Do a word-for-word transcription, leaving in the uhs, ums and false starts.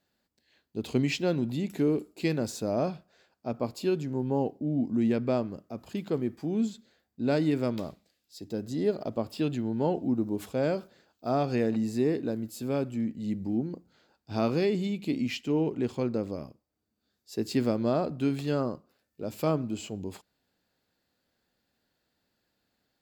Notre Mishnah nous dit que Kenasa, à partir du moment où le Yabam a pris comme épouse la Yevama, c'est-à-dire à partir du moment où le beau-frère a réalisé la mitzvah du Yiboum, Harehi keishto lechol davar. Cette Yevama devient la femme de son beau-frère.